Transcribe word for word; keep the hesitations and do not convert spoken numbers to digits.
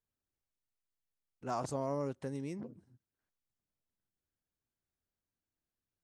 لا، عصام عمر التاني مين؟